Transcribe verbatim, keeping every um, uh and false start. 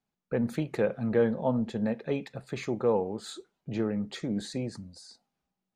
Benfica and going on to net eight official goals during two seasons.